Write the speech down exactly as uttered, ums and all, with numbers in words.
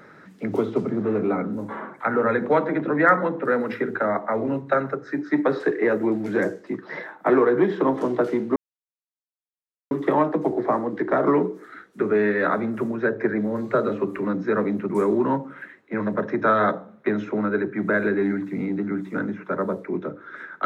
in questo periodo dell'anno. Allora, le quote che troviamo, troviamo circa a uno virgola ottanta Tsitsipas e a due Musetti. Allora, i due sono affrontati l'ultima volta poco fa a Monte Carlo, dove ha vinto Musetti in rimonta, da sotto uno a zero ha vinto due a uno, in una partita, penso, una delle più belle degli ultimi, degli ultimi anni su terra battuta.